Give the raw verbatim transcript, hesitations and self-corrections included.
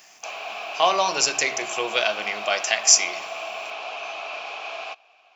How long does it take to Clover Avenue by taxi?